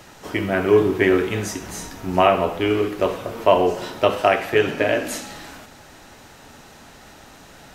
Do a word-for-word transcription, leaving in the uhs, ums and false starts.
In mijn ogen veel inzit, maar natuurlijk, dat, dat vraagt veel tijd.